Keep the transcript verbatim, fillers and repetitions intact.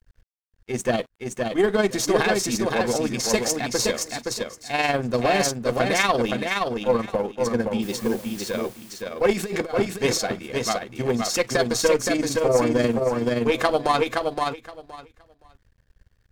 is that is that we are going to still have season four, but only the sixth episode, and the last, the finale, finale, quote unquote, is going to be this movie. So, what do you think about this idea? This idea, doing six episodes, season four, and then wait a couple months, wait a couple months, wait a couple months.